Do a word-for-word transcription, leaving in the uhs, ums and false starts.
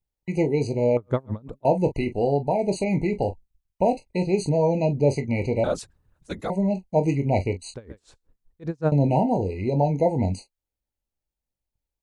Either is it a government of the people by the same people, but it is known and designated as the government of the United States. It is an anomaly among governments.